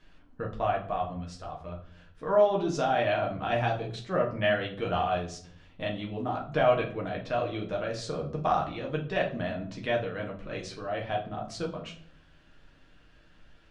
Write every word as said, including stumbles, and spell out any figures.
replied Baba Mustapha. "For old as I am, I have extraordinary good eyes, and you will not doubt it when I tell you that I sewed the body of a dead man together in a place where I had not so much